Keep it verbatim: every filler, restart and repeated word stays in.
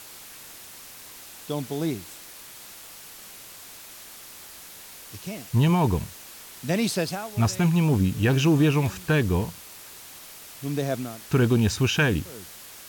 Nie mogą. Następnie mówi, jakże uwierzą w tego, którego nie słyszeli.